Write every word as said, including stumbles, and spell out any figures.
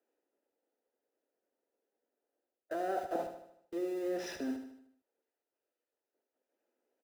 Ah, isso.